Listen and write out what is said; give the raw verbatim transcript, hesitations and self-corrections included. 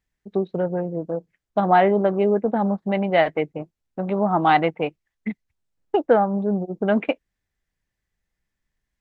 दूसरों को ही दे दो। तो हमारे जो लगे हुए थे तो हम उसमें नहीं जाते थे क्योंकि वो हमारे थे। तो हम जो दूसरों के।